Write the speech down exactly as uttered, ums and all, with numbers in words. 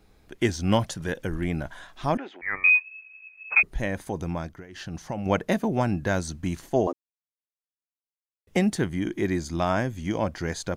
is not the arena. How does one prepare for the migration from whatever one does before? Interview, it is live, you are dressed up